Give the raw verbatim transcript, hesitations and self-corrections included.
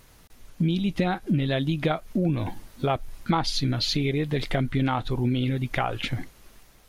Milita nella Liga uno, la massima serie del campionato rumeno di calcio.